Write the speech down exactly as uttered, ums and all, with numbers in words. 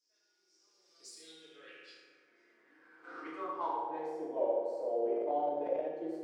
It's feeling the break. We don't have place to go, so we found the empty